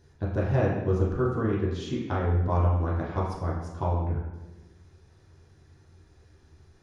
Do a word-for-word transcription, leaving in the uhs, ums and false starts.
At the head was a perforated sheet iron bottom like a housewife's colander.